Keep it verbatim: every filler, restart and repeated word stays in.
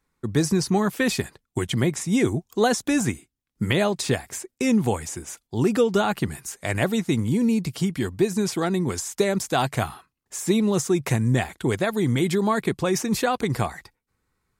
your business more efficient, which makes you less busy. Mail checks, invoices, legal documents, and everything you need to keep your business running with Stamps dot com. Seamlessly connect with every major marketplace and shopping cart.